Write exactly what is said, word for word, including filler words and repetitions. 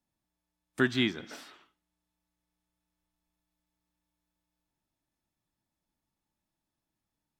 for Jesus.